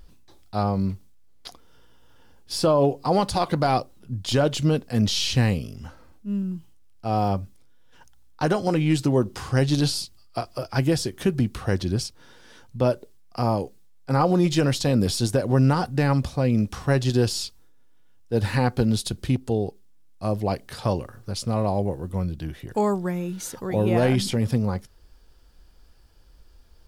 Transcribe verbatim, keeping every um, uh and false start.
Um, so I want to talk about judgment and shame. Mm. Uh, I don't want to use the word prejudice. Uh, I guess it could be prejudice, but, uh, and I want you to understand this, is that we're not downplaying prejudice that happens to people of like color. That's not at all what we're going to do here. Or race. Or, or yeah. race or anything like that.